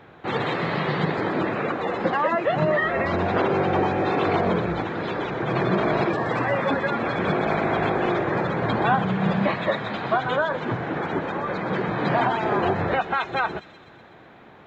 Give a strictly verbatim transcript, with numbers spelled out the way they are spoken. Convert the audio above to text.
Mana